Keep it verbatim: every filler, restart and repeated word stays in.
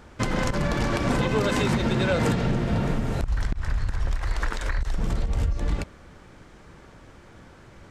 Служу Российской Федерации.